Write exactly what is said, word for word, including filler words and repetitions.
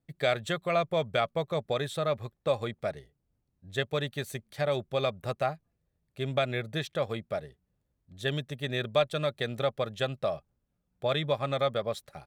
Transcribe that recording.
ଏହି କାର୍ଯ୍ୟକଳାପ ବ୍ୟାପକ ପରିସରଭୁକ୍ତ ହୋଇପାରେ, ଯେପରିକି ଶିକ୍ଷାର ଉପଲବ୍ଧତା, କିମ୍ବା ନିର୍ଦ୍ଦିଷ୍ଟ ହୋଇପାରେ, ଯେମିତିକି ନିର୍ବାଚନ କେନ୍ଦ୍ର ପର୍ଯ୍ୟନ୍ତ ପରିବହନର ବ୍ୟବସ୍ଥା ।